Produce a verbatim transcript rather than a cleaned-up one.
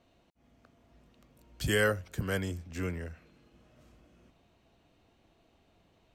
Pierre Kameni, Junior